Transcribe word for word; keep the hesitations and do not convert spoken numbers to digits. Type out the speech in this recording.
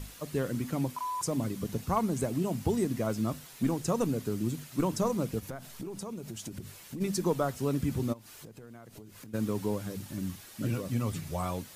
out there and become a somebody. But the problem is that we don't bully the guys enough. We don't tell them that they're losers. We don't tell them that they're fat. We don't tell them that they're stupid. We need to go back to letting people know that they're inadequate, and then they'll go ahead and. You know, you know, it's wild.